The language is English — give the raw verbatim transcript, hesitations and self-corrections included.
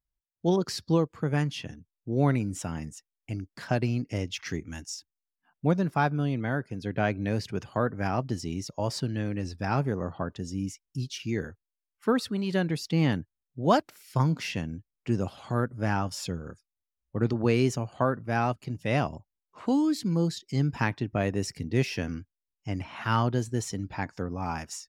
We'll explore prevention, warning signs, and cutting-edge treatments. More than five million Americans are diagnosed with heart valve disease, also known as valvular heart disease, each year. First, we need to understand, what function do the heart valves serve? What are the ways a heart valve can fail? Who's most impacted by this condition, and how does this impact their lives?